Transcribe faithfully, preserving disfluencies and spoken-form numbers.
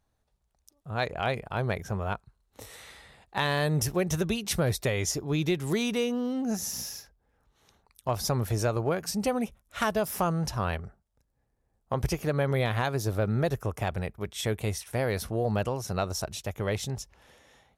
I, I, I make some of that. And went to the beach most days. We did readings of some of his other works and generally had a fun time. One particular memory I have is of a medical cabinet which showcased various war medals and other such decorations.